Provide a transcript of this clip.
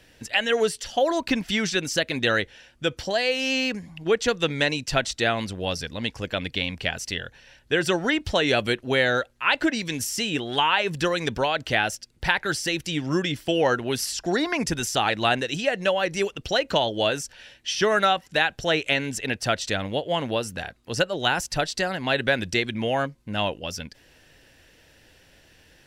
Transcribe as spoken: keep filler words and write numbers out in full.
And there was total confusion in the secondary. The play, which of the many touchdowns was it? Let me click on the Gamecast here. There's a replay of it where I could even see live during the broadcast, Packers safety Rudy Ford was screaming to the sideline that he had no idea what the play call was. Sure enough, that play ends in a touchdown. What one was that? Was that the last touchdown? It might have been the David Moore. No, it wasn't.